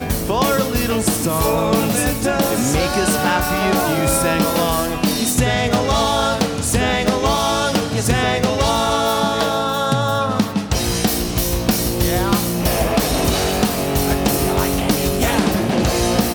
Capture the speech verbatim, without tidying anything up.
Four little songs to make us happy if you sang along. You sang along, sang along, you sang along. Yeah.